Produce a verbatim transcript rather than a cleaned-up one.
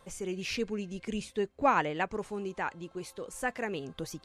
Essere discepoli di Cristo è quale? La profondità di questo sacramento si